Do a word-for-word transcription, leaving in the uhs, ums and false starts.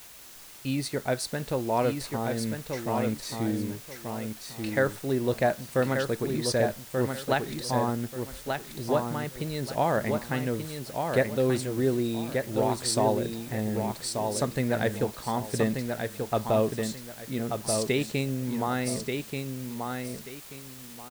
easier. I've spent a lot of easier. time I've spent a trying lot of time to trying to carefully look at, very much like what you said, very much reflect like you said, on reflect what on my opinions are and kind of are get those kind of really get rock those solid really and rock solid something that I feel confident something that I feel about, confident, you know, about staking you know, my staking my staking my